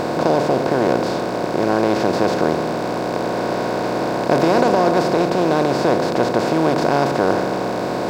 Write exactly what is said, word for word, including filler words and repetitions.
colorful periods in our nation's history. At the end of August eighteen ninety-six, just a few weeks after